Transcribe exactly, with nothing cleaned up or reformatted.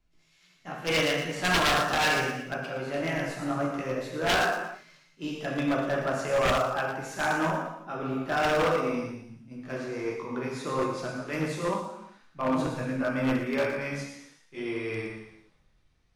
La Feria de Artesano va a estar en el Parque Avellaneda, en la zona oeste de la ciudad, y también va a estar el paseo artesano habilitado en, en calle Congreso y San Lorenzo. Vamos a tener también el viernes eh,